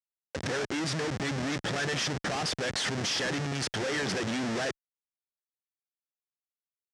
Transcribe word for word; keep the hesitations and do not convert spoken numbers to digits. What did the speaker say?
There is no big replenish of prospects from shedding these players that you let